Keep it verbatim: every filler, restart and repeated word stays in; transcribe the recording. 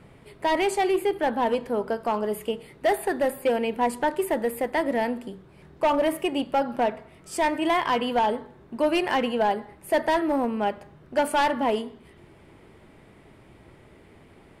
कार्यशैली से प्रभावित होकर कांग्रेस के दस सदस्यों ने भाजपा की सदस्यता ग्रहण की। कांग्रेस के दीपक भट्ट, शांतिलाल अडीवाल, गोविंद अडीवाल, सतार मोहम्मद, गफार भाई,